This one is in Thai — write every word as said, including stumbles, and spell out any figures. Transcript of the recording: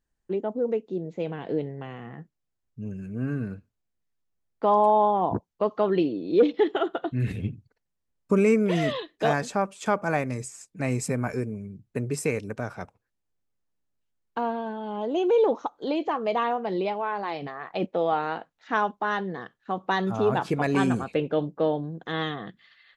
ลี่ก็เพิ่งไปกินเซมาอึนมา อืมก็ก็เกาหลี อืมคุณลี่มีอ่าก็ชอบชอบอะไรในในเซมาอื่นเป็นพิเศษหรือเปล่าครับเอ่อลี่ไม่รู้เขาลี่จำไม่ได้ว่ามันเรียกว่าอะไรนะไอตัวข้าวปั้นอะข้าวปั้นอ๋อที่แบบเขาคิมารีปั้นออกมาเป็นกลมๆอ่า